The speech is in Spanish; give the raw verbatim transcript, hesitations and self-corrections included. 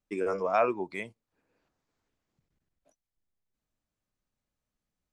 investigando algo, ¿qué?